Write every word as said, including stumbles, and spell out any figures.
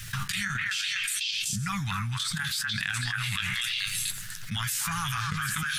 I'll perish. No one will snatch them out of my hand. My Father who is